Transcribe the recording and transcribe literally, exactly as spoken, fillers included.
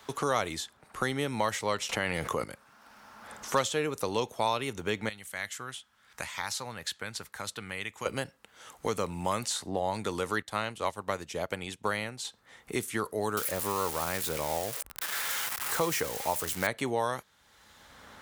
Karate's premium martial arts training equipment. Frustrated with the low quality of the big manufacturers, the hassle and expense of custom-made equipment, or the months-long delivery times offered by the Japanese brands, if your order ever arrives at all? Kosho offers Makiwara